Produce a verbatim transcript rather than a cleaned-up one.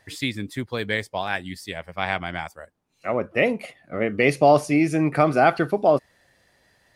season to play baseball at U C F, if I have my math right. I would think. I mean, baseball season comes after football.